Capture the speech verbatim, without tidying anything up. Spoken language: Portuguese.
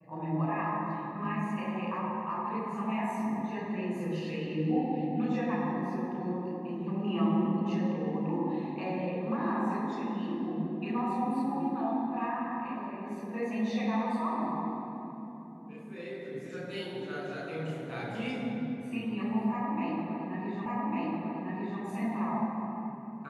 Comemorar, mas, eh, a a previsão é assim: no dia três eu chego, no dia quatorze eu tô em reunião o dia todo, eh, mas eu te ligo e nós vamos combinando pra, eh, esse presente chegar na sua mão. Perfeito. E você já tem já já tem onde ficar aqui? Sim, eu vou ficar no meio, ali na região ali na região central.